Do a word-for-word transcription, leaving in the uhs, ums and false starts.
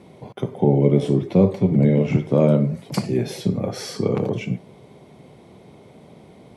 Какого результата мы ожидаем? Есть у нас очень